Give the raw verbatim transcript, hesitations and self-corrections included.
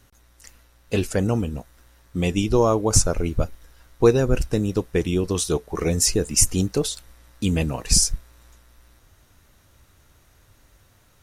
El fenómeno, medido aguas arriba, puede haber tenido períodos de ocurrencia distintos y menores.